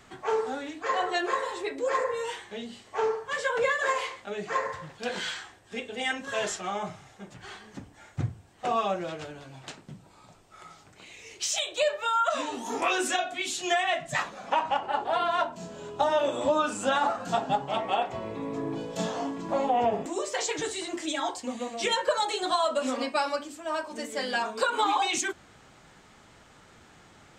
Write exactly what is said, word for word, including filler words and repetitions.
Ah oui. Ah vraiment, je vais beaucoup mieux. Oui. Ah, je reviendrai. Ah oui. Rien de presse, hein. Oh là là là là. Chiguebo. Rosa Pichenette. Ah, Rosa. Oh. Vous, sachez que je suis une cliente. Non, non, non. Je viens de commander une robe. Non, ce n'est pas à moi qu'il faut la raconter, celle-là. Comment? Oui, mais je...